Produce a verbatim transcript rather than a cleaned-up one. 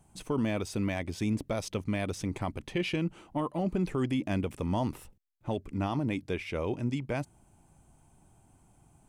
for Madison Magazine's Best of Madison competition are open through the end of the month. Help nominate this show in the Best